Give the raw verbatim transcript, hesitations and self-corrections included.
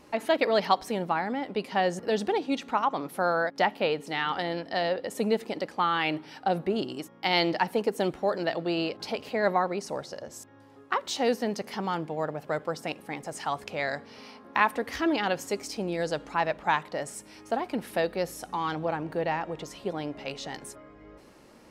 I feel like it really helps the environment because there's been a huge problem for decades now and a significant decline of bees. And I think it's important that we take care of our resources. I've chosen to come on board with Roper Saint Francis Healthcare after coming out of sixteen years of private practice so that I can focus on what I'm good at, which is healing patients.